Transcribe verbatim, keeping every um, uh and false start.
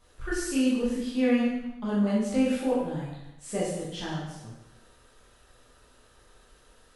Proceed with the hearing on Wednesday fortnight, says the chancellor.